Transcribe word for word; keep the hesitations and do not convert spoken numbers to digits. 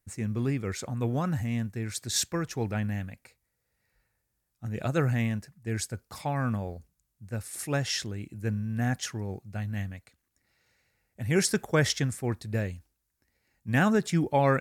see, in believers, on the one hand, there's the spiritual dynamic. On the other hand, there's the carnal, the fleshly, the natural dynamic. And here's the question for today. Now that you are